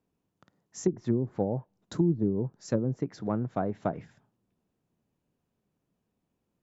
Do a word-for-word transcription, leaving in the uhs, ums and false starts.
six zero four two zero seven six one five five